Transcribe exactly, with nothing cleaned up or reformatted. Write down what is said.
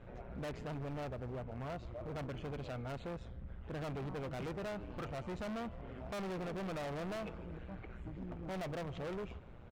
Εντάξει, ήταν γενναία τα παιδιά από εμάς, είχαν περισσότερες ανάσες, τρέχαν το γήπεδο καλύτερα, προσπαθήσαμε, πάμε για τον επόμενο αγώνα. Ένα μπράβο σε όλους.